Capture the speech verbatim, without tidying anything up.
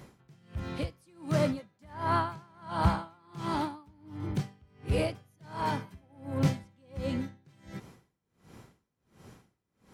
hit you when you're down. It's a